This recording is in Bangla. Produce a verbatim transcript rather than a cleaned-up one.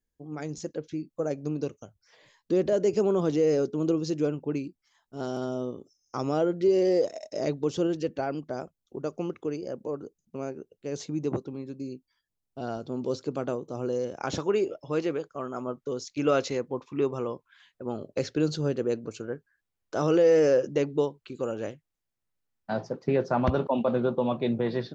মাইন্ডসেটটা ফ্রি করা একদমই দরকার। তো এটা দেখে মনে হয় যে তোমাদের অফিসে জয়েন করি। আহ আমার যে এক বছরের যে টার্মটা ওটা কমপ্লিট করি, এরপর তোমাকে সিভি দেবো, তুমি যদি আহ তোমার বসকে পাঠাও তাহলে আশা করি হয়ে যাবে, কারণ আমার তো স্কিলও আছে, পোর্টফোলিও ভালো এবং এক্সপিরিয়েন্সও হয়ে যাবে এক বছরের। তাহলে দেখবো কি করা যায়। আচ্ছা ঠিক আছে, আমাদের কোম্পানিতে তোমাকে ইনভাইটেশন